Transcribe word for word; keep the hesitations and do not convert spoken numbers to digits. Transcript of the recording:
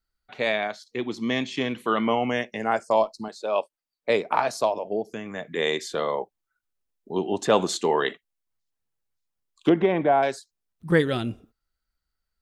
cast, it was mentioned for a moment, and I thought to myself, hey, I saw the whole thing that day, so we'll, we'll tell the story. Good game, guys. Great run.